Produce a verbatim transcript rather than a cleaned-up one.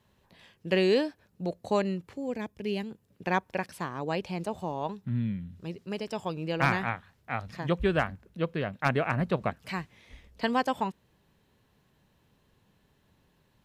หรือบุคคลผู้รับเลี้ยงรับรักษาไว้แทนเจ้าของไม่ไม่ได้เจ้าของอย่างเดียวแล้วนะยกตัวอย่างยกตัวอย่างเดี๋ยวอ่านให้จบก่อนค่ะท่านว่าเจ้าของ